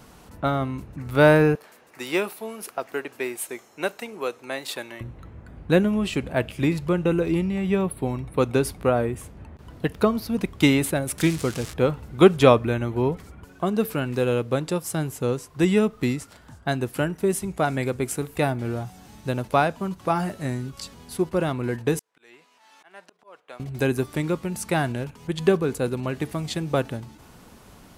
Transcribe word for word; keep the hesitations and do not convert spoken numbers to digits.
Um, well, the earphones are pretty basic, nothing worth mentioning. Lenovo should at least bundle a in-ear earphone for this price. It comes with a case and a screen protector. Good job, Lenovo. On the front there are a bunch of sensors, the earpiece and the front-facing five megapixel camera, then a five point five inch Super AMOLED display, and at the bottom there is a fingerprint scanner which doubles as a multifunction button.